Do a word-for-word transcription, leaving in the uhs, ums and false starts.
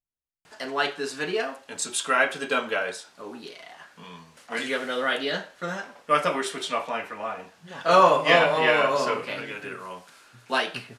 And like this video. And subscribe to the Dumb Guys. Oh yeah. Mm. Did you have another idea for that? No, I thought we were switching off line for line. Oh, oh, yeah, oh, yeah. Oh, so okay. I did it wrong. Like